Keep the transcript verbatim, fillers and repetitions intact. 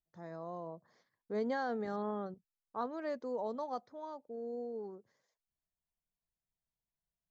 같아요. 왜냐하면 아무래도 언어가 통하고